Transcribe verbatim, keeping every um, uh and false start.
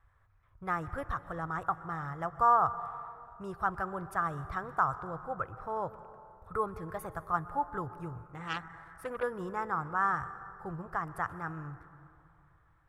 ในพืชผักผลไม้ออกมาแล้วก็มีความกังวลใจทั้งต่อตัวผู้บริโภครวมถึงเกษตรกรผู้ปลูกอยู่นะคะซึ่งเรื่องนี้แน่นอนว่าภูมิคุ้มกันจะน